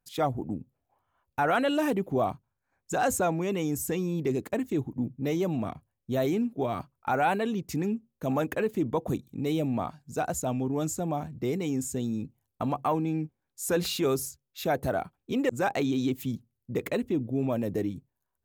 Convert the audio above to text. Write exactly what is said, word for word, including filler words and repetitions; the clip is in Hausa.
sha hudu. A ranar Lahadi kuwa za a samu yanayin sanyi daga ƙarfe hudu na yamma, yayin kuwa a ranar Litinin kamar ƙarfe bakwai na yamma za a samu ruwan sama da yanayin sanyi a ma'aunin Celsius sha tara, inda za a yayyafi da ƙarfe goma na dare.